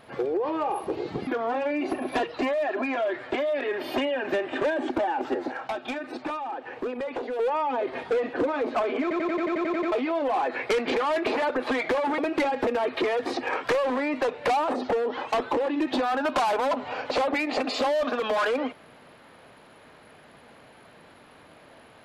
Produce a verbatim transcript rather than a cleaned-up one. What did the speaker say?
Whoa! Raised the dead. We are dead in sins and trespasses against God. He makes you alive in Christ. Are you, you, you, you, are you alive? In John chapter three, go read them down tonight, kids. Go read the gospel according to John in the Bible. Start reading some Psalms in the morning.